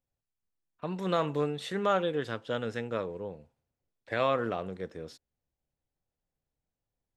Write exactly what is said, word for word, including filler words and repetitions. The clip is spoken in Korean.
한 분 한 분 실마리를 잡자는 생각으로 대화를 나누게 되었어요.